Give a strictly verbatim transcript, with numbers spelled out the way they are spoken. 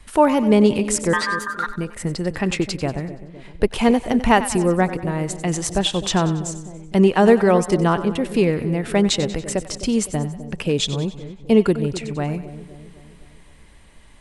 Four had many excursions and picnics into the country together, but Kenneth and Patsy were recognized as especial chums, and the other girls did not interfere in their friendship except to tease them, occasionally, in a good-natured way.